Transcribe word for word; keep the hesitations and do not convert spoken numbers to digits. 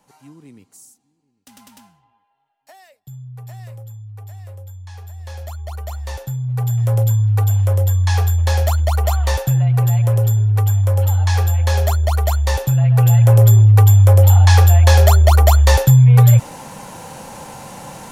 You Remix.